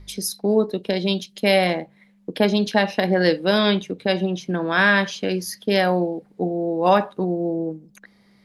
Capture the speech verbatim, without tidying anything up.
te escuta, o que a gente quer, o que a gente acha relevante, o que a gente não acha, isso que é o, o, ó- o